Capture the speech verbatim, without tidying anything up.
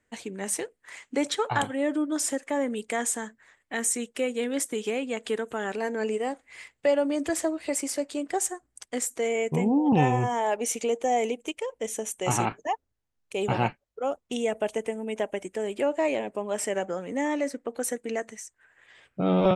gimnasio. De hecho, Ah, abrieron uno cerca de mi casa, así que ya investigué, ya quiero pagar la anualidad. Pero mientras hago ejercicio aquí en casa, este, tengo uh, una bicicleta elíptica, de esas de ajá, cintura, que Iván me ajá. compró, y aparte tengo mi tapetito de yoga, ya me pongo a hacer abdominales, me pongo a hacer pilates.